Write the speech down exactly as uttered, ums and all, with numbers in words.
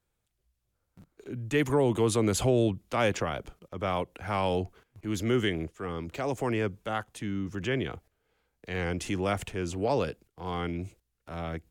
Dave Grohl goes on this whole diatribe about how he was moving from California back to Virginia, and he left his wallet on uh,